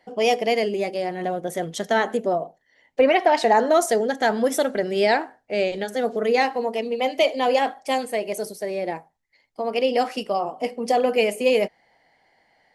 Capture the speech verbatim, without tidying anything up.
No podía creer el día que ganó la votación. Yo estaba tipo, primero estaba llorando, segundo estaba muy sorprendida. Eh, no se me ocurría, como que en mi mente no había chance de que eso sucediera. Como que era ilógico escuchar lo que decía y